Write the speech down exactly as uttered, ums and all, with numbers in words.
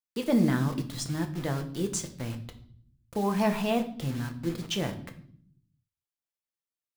Even now it was not without its effect, for her head came up with a jerk.